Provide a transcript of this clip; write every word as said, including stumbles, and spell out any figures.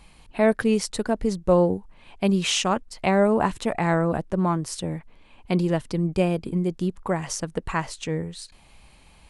Heracles took up his bow, and he shot arrow after arrow at the monster, and he left him dead in the deep grass of the pastures.